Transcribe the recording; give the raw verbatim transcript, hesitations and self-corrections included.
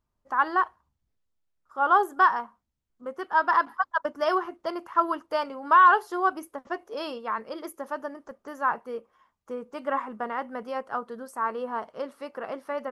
تعلق. خلاص بقى. بتبقى بقى بفجأة بتلاقي واحد تاني تحول تاني، وما اعرفش هو بيستفاد ايه، يعني ايه الاستفادة ان انت تزع ت... ت- تجرح البني ادمة ديت او تدوس عليها، ايه الفكرة، ايه الفايدة